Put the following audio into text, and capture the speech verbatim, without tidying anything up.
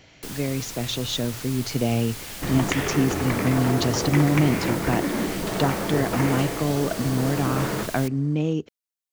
Very special show for you today. Nancy T is going to bring in just a moment. We've got Doctor Michael Nordoff, or Nate.